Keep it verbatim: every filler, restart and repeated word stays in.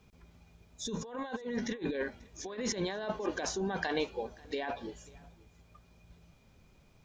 Su forma Devil Trigger fue diseñada por Kazuma Kaneko de Atlus.